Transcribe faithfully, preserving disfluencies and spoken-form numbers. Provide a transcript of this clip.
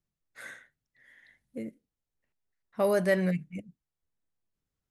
هو ده المكان.